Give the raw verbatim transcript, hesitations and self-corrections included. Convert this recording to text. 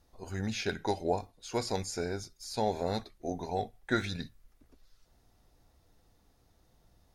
Rue Michel Corroy, soixante-seize, cent vingt au Grand-Quevilly